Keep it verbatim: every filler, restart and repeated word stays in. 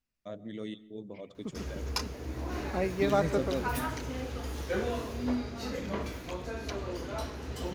Army लो, ये वो बहुत कुछ होता है भाई। हाँ, ये बात तो तुम।